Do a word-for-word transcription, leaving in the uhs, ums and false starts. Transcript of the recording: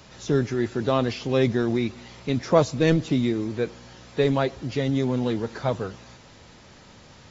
surgery for Donna Schlager. We entrust them to you that they might genuinely recover.